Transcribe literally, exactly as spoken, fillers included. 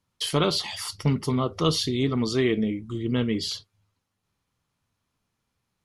Isefra-s ḥefḍen-ten aṭas n yilemẓiyen deg ugmam-is.